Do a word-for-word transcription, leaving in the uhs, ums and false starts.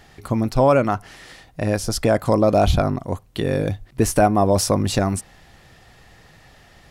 i kommentarerna. Eh, så ska jag kolla där sen och eh, bestämma vad som känns